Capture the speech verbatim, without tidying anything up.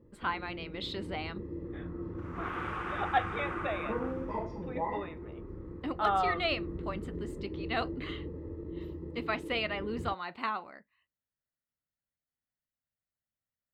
Hi, my name is Shazam. I can't say it. Please believe me. What's um, your name? Points at the sticky note. If I say it, I lose all my power.